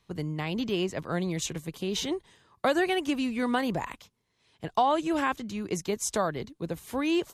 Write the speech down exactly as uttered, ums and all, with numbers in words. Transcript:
within ninety days of earning your certification, or they're going to give you your money back. And all you have to do is get started with a free